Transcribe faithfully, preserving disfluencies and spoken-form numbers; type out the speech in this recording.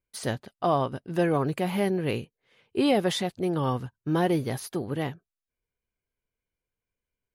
av Veronica Henry i översättning av Maria Store.